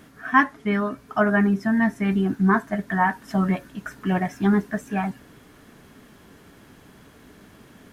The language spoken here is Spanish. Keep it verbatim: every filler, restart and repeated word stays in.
Hadfield organizó una serie "masterclass" sobre exploración espacial.